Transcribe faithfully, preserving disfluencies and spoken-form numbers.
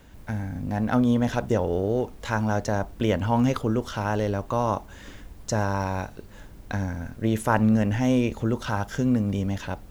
อ่างั้นเอางี้ไหมครับเดี๋ยวทางเราจะเปลี่ยนห้องให้คุณลูกค้าเลยแล้วก็จะอ่ารีฟันเงินให้คุณลูกค้าครึ่งหนึ่งดีไหมครับ